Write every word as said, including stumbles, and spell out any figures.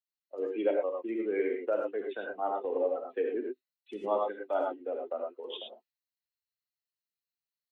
a decir a partir de tal fecha en marzo van a hacer, si no hacen tal y tal, tal cosa.